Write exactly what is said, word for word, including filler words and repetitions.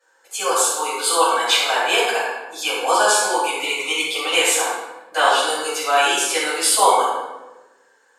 Тело свой взор на человека, его заслуги перед великим лесом должны быть воистину весомы.